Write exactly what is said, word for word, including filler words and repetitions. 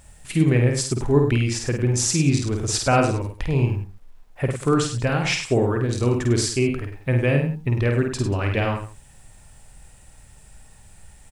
few minutes the poor beast had been seized with a spasm of pain, had first dashed forward as though to escape it, and then endeavored to lie down.